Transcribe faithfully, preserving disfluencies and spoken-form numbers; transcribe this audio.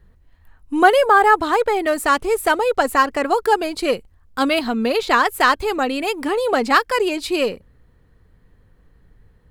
મને મારા ભાઈ બહેનો સાથે સમય પસાર કરવો ગમે છે. અમે હંમેશા સાથે મળીને ઘણી મજા કરીએ છીએ.